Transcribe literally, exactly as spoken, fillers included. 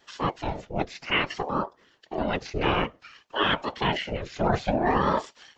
such as what's taxable and what's not, the application of force and rules,